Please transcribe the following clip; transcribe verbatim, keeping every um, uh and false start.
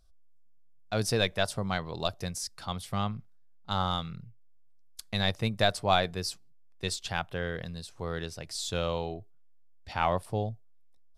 I would say like that's where my reluctance comes from. Um, and I think that's why this, this chapter and this word is like so powerful,